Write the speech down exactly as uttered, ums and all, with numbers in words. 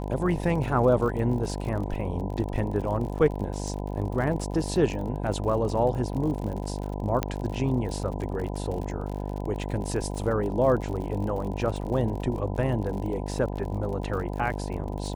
Everything, however, in this campaign depended on quickness, and Grant's decision, as well as all his movements, marked the genius of the great soldier, which consists very largely in knowing just when to abandon the accepted military axioms.